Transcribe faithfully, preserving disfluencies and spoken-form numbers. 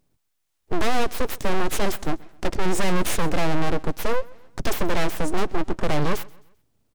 Было отсутствие начальства, так нельзя лучше играла на руку тем, кто собирался знать на королевств.